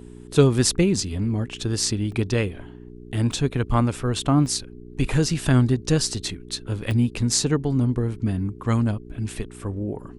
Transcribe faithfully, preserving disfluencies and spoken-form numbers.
So Vespasian marched to the city Gadea, and took it upon the first onset, because he found it destitute of any considerable number of men grown up and fit for war.